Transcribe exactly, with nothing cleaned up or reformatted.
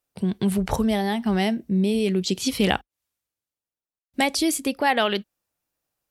qu'on on vous promet rien quand même, mais l'objectif est là. Mathieu, c'était quoi alors le